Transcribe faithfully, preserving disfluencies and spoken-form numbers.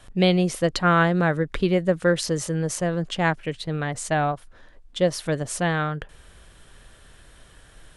Many's the time I repeated the verses in the seventh chapter to myself, just for the sound.